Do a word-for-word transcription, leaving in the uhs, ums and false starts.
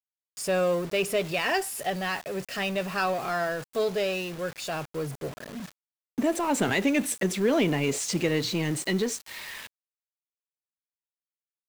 So they said yes, and that was kind of how our full day workshop was born. That's awesome. I think it's it's really nice to get a chance and just